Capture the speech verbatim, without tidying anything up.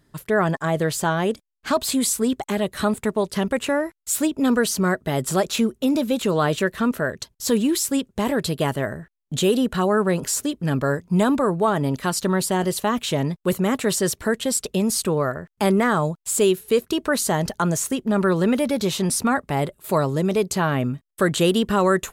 softer on either side, helps you sleep at a comfortable temperature. Sleep Number Smart Beds let you individualize your comfort so you sleep better together. J D Power ranks Sleep Number number one in customer satisfaction with mattresses purchased in-store. And now, save fifty percent on the Sleep Number Limited Edition Smart Bed for a limited time. For J D Power